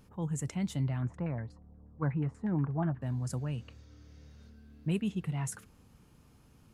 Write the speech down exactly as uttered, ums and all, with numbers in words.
pull his attention downstairs, where he assumed one of them was awake. Maybe he could ask